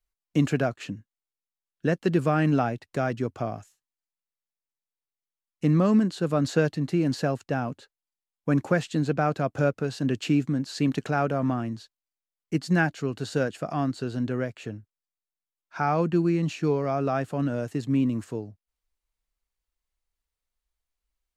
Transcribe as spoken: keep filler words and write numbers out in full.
Introduction. Let the divine light guide your path. In moments of uncertainty and self-doubt, when questions about our purpose and achievements seem to cloud our minds, it's natural to search for answers and direction. How do we ensure our life on earth is meaningful?